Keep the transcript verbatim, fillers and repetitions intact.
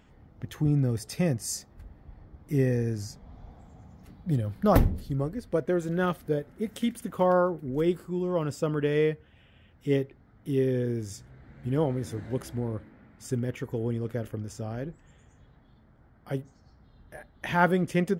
between those tints is, you know, not humongous, but there's enough that it keeps the car way cooler on a summer day. It is, you know, I mean, it looks more symmetrical when you look at it from the side. I, having tinted